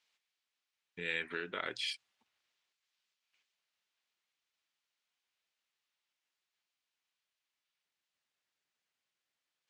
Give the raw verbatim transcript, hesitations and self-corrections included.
É verdade.